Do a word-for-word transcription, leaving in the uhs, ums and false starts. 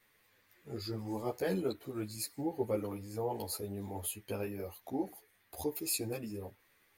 Je vous rappelle tout le discours valorisant l'enseignement supérieur court, professionnalisant.